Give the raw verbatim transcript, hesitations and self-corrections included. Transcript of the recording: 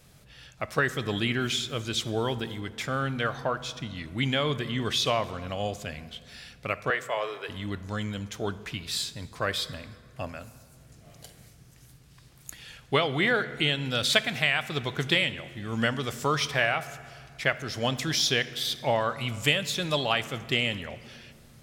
I pray for the leaders of this world that you would turn their hearts to you. We know that you are sovereign in all things, but I pray, Father, that you would bring them toward peace. In Christ's name, amen. Well, we're in the second half of the book of Daniel. You remember the first half, chapters one through six, are events in the life of Daniel.